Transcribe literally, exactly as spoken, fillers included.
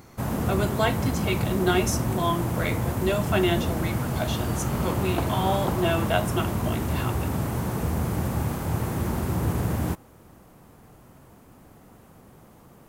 I would like to take a nice long break with no financial repercussions, but we all know that's not going to happen.